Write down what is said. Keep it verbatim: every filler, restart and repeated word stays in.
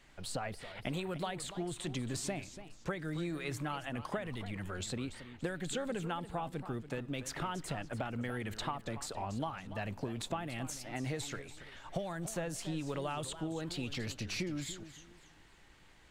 website, and he would like schools to do the same. PragerU is not an accredited university. They're a conservative nonprofit group that makes content about a myriad of topics online. That includes finance and history. Horn says he would allow school and teachers to choose